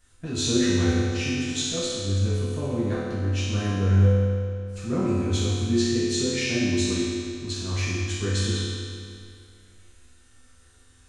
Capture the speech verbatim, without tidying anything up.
As a social matter, she was disgusted with her for following up the rich landowner. "Throwing herself at his head so shamelessly," was how she expressed it.